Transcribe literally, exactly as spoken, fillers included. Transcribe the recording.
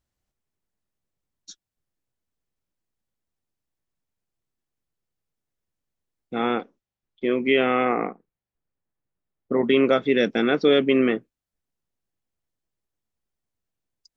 हाँ, क्योंकि हाँ, प्रोटीन काफी रहता है ना सोयाबीन में।